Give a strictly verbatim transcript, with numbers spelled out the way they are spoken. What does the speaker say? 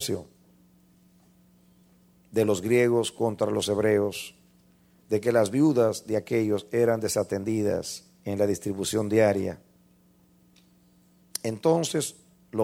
de los griegos contra los hebreos, de que las viudas de aquellos eran desatendidas en la distribución diaria. Entonces